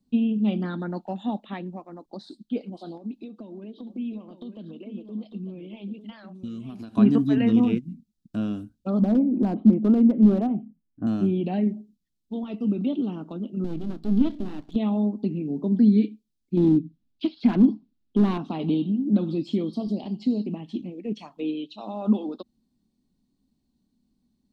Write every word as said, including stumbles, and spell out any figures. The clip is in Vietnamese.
Khi ngày nào mà nó có họp hành hoặc là nó có sự kiện hoặc là nó bị yêu cầu lên công ty hoặc là tôi cần phải lên để tôi nhận người này như thế nào Ừ, hoặc là có thì tôi nhân mới viên lên mới thôi. đến. Ờ, Ờ đấy là để tôi lên nhận người đây. ờ, Thì đây hôm nay tôi mới biết là có nhận người, nhưng mà tôi biết là theo tình hình của công ty ấy thì chắc chắn là phải đến đầu giờ chiều sau giờ ăn trưa thì bà chị này mới được trả về cho đội của tôi.